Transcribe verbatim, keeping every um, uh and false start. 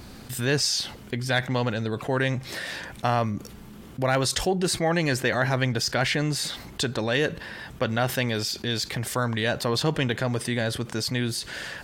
this exact moment in the recording. Um, what I was told this morning is they are having discussions to delay it, but nothing is, is confirmed yet. So I was hoping to come with you guys with this news